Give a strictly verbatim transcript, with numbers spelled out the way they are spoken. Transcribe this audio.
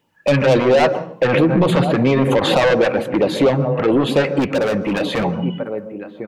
En realidad, el ritmo sostenido y forzado de respiración produce hiperventilación.